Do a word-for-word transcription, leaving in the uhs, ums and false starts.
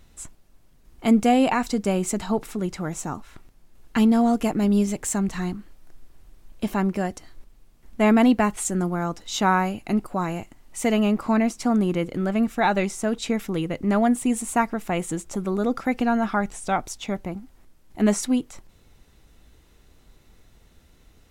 And day after day said hopefully to herself, I know I'll get my music sometime, if I'm good. There are many Beths in the world, shy and quiet, sitting in corners till needed and living for others so cheerfully that no one sees the sacrifices till the little cricket on the hearth stops chirping, and the sweet